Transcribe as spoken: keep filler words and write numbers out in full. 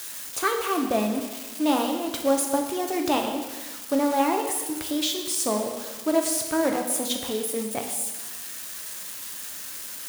Time had been, nay, it was but the other day, when Alaric's impatient soul would have spurred at such a pace as this.